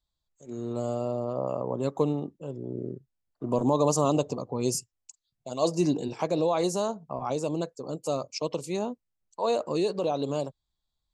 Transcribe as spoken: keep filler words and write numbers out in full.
ال- وليكن ال- البرمجه مثلا عندك تبقى كويسه. يعني قصدي ال- الحاجه اللي هو عايزها او عايزها منك تبقى انت شاطر فيها، هو ي- هو يقدر يعلمها لك.